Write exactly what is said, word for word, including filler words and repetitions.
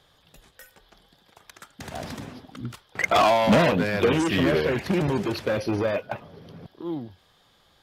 Oh, man, don't use an S A T move as fast as that. Ooh.